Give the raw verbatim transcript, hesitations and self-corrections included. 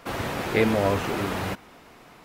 Hemos